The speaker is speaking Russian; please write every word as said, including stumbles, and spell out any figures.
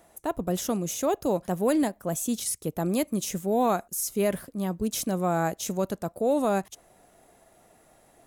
Да, по большому счету, довольно классические. Там нет ничего сверхнеобычного, чего-то такого.